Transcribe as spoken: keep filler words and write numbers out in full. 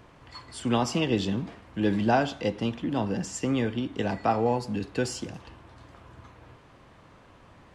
Sous l'Ancien Régime, le village est inclus dans la seigneurie et la paroisse de Tocial.